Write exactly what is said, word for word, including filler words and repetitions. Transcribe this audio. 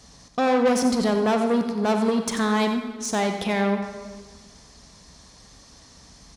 "Oh, wasn't it a lovely, lovely time?" sighed Carol.